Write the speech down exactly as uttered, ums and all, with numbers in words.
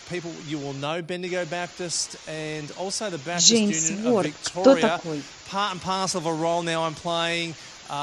people you will know Bendigo Baptist and also the Baptist Джеймс Union Уорд. of Victoria. Part and parcel of a role now I'm playing